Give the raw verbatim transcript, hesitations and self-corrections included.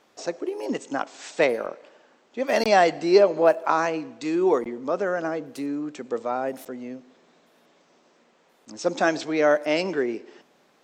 It's like, what do you mean it's not fair? Do you have any idea what I do or your mother and I do to provide for you? And sometimes we are angry